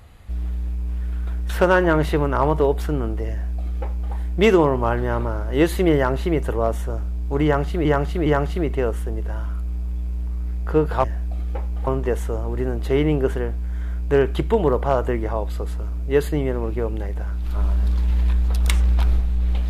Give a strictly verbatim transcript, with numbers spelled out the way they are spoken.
선한 양심은 아무도 없었는데 믿음으로 말미암아 예수님의 양심이 들어와서 우리 양심이 양심이 양심이 되었습니다. 그 가운데서 우리는 죄인인 것을 늘 기쁨으로 받아들이게 하옵소서. 예수님 이름으로 기도합나이다. 아멘.